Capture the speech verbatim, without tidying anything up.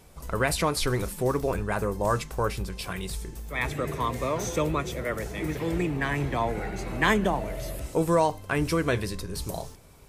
A restaurant serving affordable and rather large portions of Chinese food. So I asked for a combo, so much of everything. It was only nine dollars. nine dollars! Overall, I enjoyed my visit to this mall.